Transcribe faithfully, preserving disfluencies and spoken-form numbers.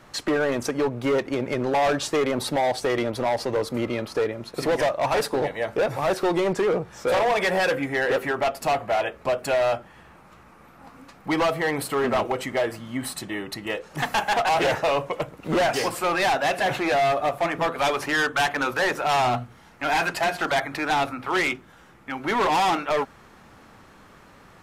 experience that you'll get in, in large stadiums, small stadiums, and also those medium stadiums, as well as a, a high school game, yeah. yeah, a high school game too. So, so I don't want to get ahead of you here yep. if you're about to talk about it, but uh, we love hearing the story about what you guys used to do to get audio. Yes. Well, so yeah, that's actually a, a funny part because I was here back in those days. Uh, you know, as a tester back in two thousand three, you know, we were on a